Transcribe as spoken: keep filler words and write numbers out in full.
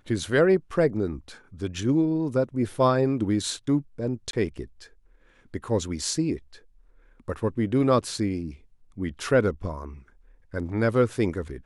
'Tis very pregnant, the jewel that we find, we stoop and take it, because we see it. But what we do not see, we tread upon, and never think of it.